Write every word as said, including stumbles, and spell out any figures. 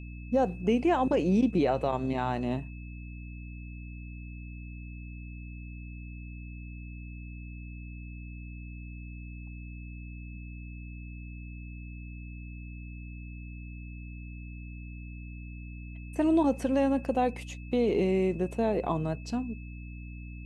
Ya deli ama iyi bir adam yani. Sen onu hatırlayana kadar küçük bir e, detay anlatacağım.